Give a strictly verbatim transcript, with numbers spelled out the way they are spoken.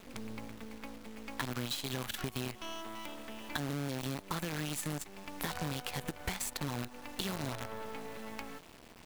and when she loved with you, and the million other reasons that make her the best mum, your mum.